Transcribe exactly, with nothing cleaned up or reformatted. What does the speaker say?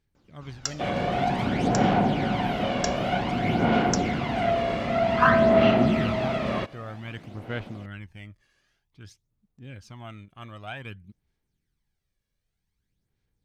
Obviously, when you doctor or a medical professional or anything, just yeah, someone unrelated